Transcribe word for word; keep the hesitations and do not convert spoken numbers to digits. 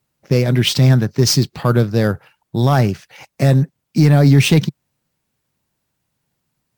they understand that this is part of their life. And, you know, you're shaking.